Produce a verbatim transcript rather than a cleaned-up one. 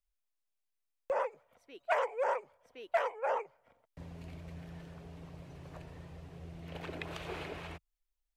Speak. Speak.